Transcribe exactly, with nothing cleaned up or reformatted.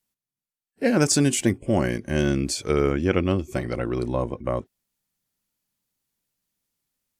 Yeah, that's an interesting point. And uh, yet another thing that I really love about